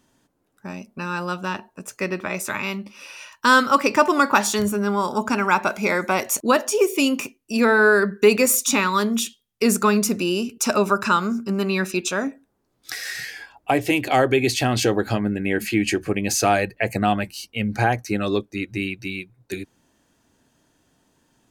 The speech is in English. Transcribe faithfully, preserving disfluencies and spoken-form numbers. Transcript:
Right. No, I love that. That's good advice, Ryan. Um, okay, a couple more questions and then we'll we'll kind of wrap up here. But what do you think your biggest challenge is going to be to overcome in the near future? I think our biggest challenge to overcome in the near future, putting aside economic impact, you know, look, the the the the